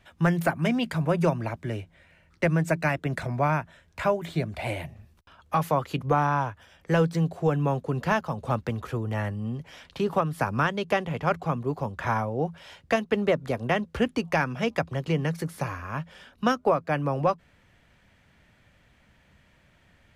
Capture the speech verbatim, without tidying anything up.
มันจะไม่มีคำว่ายอมรับเลยแต่มันจะกลายเป็นคำว่าเท่าเทียมแทนออฟอร์คิดว่าเราจึงควรมองคุณค่าของความเป็นครูนั้นที่ความสามารถในการถ่ายทอดความรู้ของเขาการเป็นแบบอย่างด้านพฤติกรรมให้กับนักเรียนนักศึกษามากกว่าการมองว่า